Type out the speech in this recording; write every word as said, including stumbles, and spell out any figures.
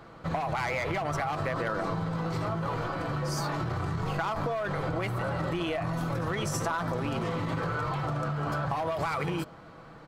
Oh, wow, yeah, he almost got off that. There we go. Chalkboard with the three stock lead. Although, wow, he...